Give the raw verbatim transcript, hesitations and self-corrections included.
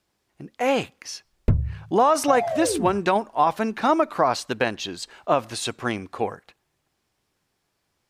and eggs. Laws like this one don't often come across the benches of the Supreme Court.